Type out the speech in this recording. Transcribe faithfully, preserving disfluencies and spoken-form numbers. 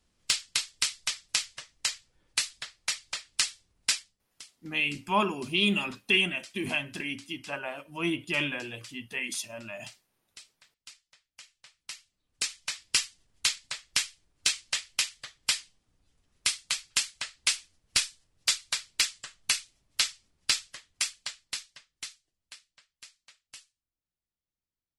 Me ei palu Hiinalt teenet Ühendriikidele või kellelegi teisele.